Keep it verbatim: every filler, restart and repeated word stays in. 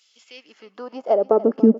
safe if you do this at a barbecue